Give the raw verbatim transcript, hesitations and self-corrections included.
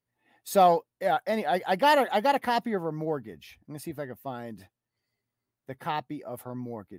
So yeah, any I, I got a I got a copy of her mortgage. Let me see if I can find the copy of her mortgage.